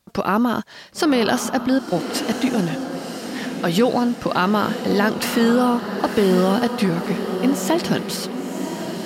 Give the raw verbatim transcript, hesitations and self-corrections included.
på Amager, som ellers er blevet brugt af dyrene. Og jorden på Amager er langt federe og bedre at dyrke end salthøns.